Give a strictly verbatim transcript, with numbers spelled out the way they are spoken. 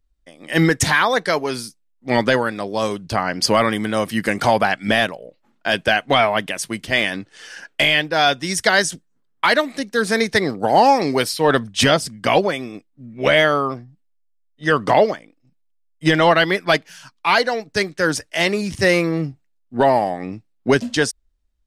And Metallica was, well, they were in the Load time, so I don't even know if you can call that metal at that. Well, I guess we can. And uh, these guys, I don't think there's anything wrong with sort of just going where you're going. You know what I mean? Like, I don't think there's anything wrong with just